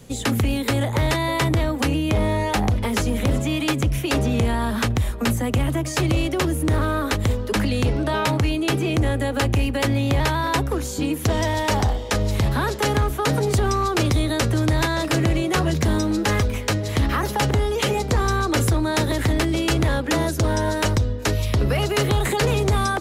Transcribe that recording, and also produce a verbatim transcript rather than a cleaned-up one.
شوفي غير انا وياك اجي غير ديري يدك في يديا ونسى كاع داكشي اللي دوزنا دوك اللي ضاعوا بين يدينا دابا كيبان ليا كلشي فات غنطيرو فوق نجوم يغي غدونا قولوا لينا ويلكم باك عارفه بلي حياتنا مرسومه غير خلينا بلا زوان بيبي غير خلينا